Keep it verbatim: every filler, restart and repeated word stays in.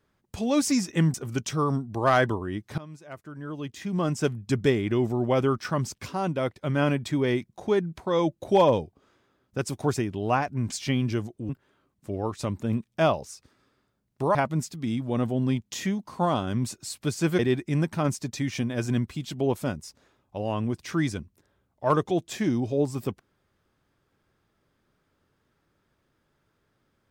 Pelosi's image of the term bribery comes after nearly two months of debate over whether Trump's conduct amounted to a quid pro quo. That's, of course, a Latin exchange of for something else. Bribery happens to be one of only two crimes specified in the Constitution as an impeachable offense, along with treason. Article two holds that the